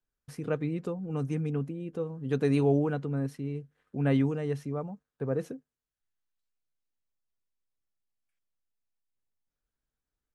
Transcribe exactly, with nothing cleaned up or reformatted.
así rapidito, unos diez minutitos. Yo te digo una, tú me decís una y una y así vamos, ¿te parece?